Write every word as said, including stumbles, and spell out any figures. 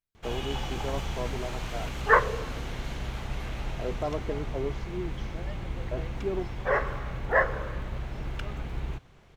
Então eu deixei que ela sobe lá na casa. Aí eu tava querendo fazer o seguinte, é que eu não